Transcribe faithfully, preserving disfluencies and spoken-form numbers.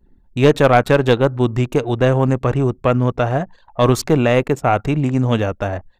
यह चराचर जगत बुद्धि के उदय होने पर ही उत्पन्न होता है और उसके लय के साथ ही लीन हो जाता है।